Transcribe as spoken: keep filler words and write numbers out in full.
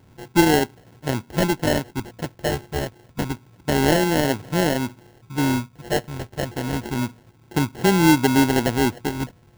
spirit and Pentecost, which has the, the, the laying on of hands, the profession of Pentecost continued the movement of the Holy Spirit,